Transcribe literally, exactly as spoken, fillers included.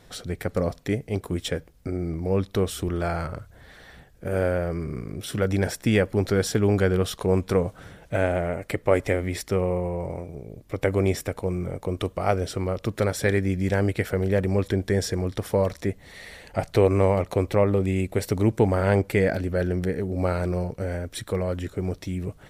dei Caprotti, in cui c'è mh, molto sulla, ehm, sulla dinastia appunto d'Esselunga e dello scontro eh, che poi ti aveva visto protagonista con, con tuo padre, insomma tutta una serie di dinamiche familiari molto intense e molto forti attorno al controllo di questo gruppo, ma anche a livello inve- umano, eh, psicologico, emotivo.